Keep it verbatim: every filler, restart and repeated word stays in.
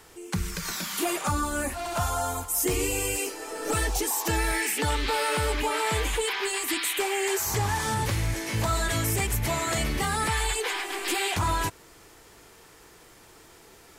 K R O C, Rochester's number one hit music station, one oh six point nine K R